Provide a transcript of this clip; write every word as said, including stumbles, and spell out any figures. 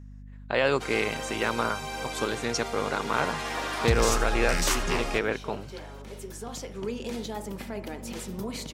Hay algo que se llama obsolescencia programada, pero en realidad sí tiene que ver con